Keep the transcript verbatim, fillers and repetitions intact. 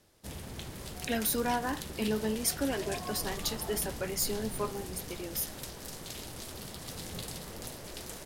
Clausurada, el obelisco de Alberto Sánchez desapareció de forma misteriosa.